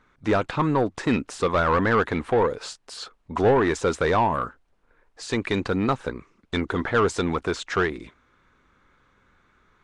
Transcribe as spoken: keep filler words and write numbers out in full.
The autumnal tints of our American forests, glorious as they are, sink into nothing in comparison with this tree.